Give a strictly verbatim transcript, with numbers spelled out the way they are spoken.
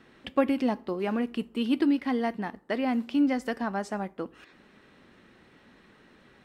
चटपटीत लागतो, यामुळे कितीही तुम्ही खाल्लात ना तरी आणखीन जास्त खावासा वाटतो.